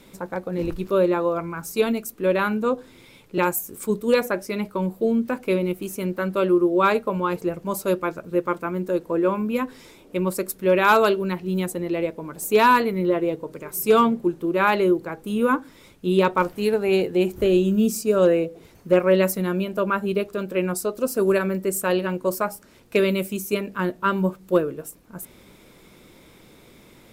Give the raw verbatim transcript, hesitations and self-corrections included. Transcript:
Acá con el equipo de la Gobernación explorando las futuras acciones conjuntas que beneficien tanto al Uruguay como al hermoso depart- departamento de Colombia. Hemos explorado algunas líneas en el área comercial, en el área de cooperación, cultural, educativa, y a partir de, de este inicio de, de relacionamiento más directo entre nosotros, seguramente salgan cosas que beneficien a ambos pueblos. Así.